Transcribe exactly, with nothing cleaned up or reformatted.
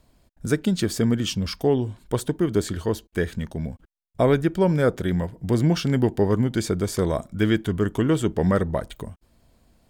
Закінчив семирічну школу, поступив до сільхозтехнікуму, але диплом не отримав, бо змушений був повернутися до села, де від туберкульозу помер батько.